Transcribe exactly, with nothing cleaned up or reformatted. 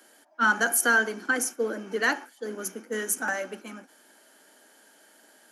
Um, that started in high school, and it actually was because I became a